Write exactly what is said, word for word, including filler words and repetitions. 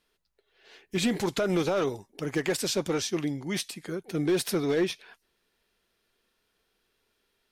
És important notar-ho, perquè aquesta separació lingüística també es tradueix